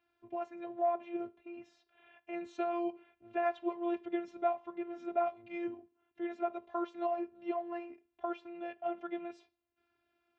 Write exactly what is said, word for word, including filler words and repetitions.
blessings and robs you of peace. And so that's what really forgiveness is about. Forgiveness is about you. Forgiveness is about the person, the only person that unforgiveness